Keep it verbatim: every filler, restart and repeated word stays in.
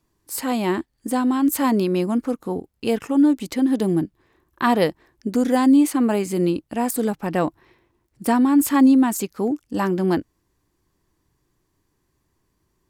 शाहया जामान शाहनि मेगनफोरखौ एरख्ल'नो बिथोन होदोंमोन आरो दुर्रानी साम्रायजोनि राजउलाफादाव जामान शाहनि मासिखौ लांदोंमोन।